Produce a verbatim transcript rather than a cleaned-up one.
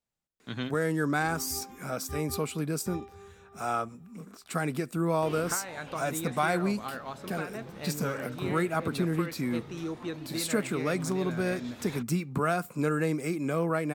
mm-hmm. wearing your masks, uh, staying socially distant, um, trying to get through all this. Hi, uh, it's the bye week, awesome kind of just a, a great opportunity to, to stretch your legs a little bit, take a deep breath. Notre Dame eight and oh right now.